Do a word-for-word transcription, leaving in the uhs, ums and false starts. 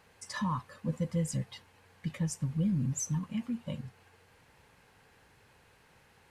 Talk with the desert, because the winds know everything.